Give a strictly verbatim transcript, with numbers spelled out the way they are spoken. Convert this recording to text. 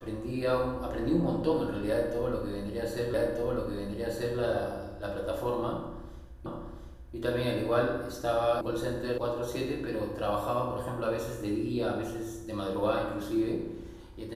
Aprendí, aprendí un montón en realidad de todo lo que vendría a ser, de todo lo que vendría a ser la, la plataforma, ¿no? Y también al igual estaba en call center cuatro siete, pero trabajaba por ejemplo a veces de día, a veces de madrugada inclusive.